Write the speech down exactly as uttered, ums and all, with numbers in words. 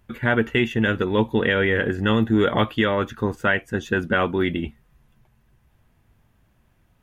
habitation of the local area is known through archaeological sites such as Balbridie.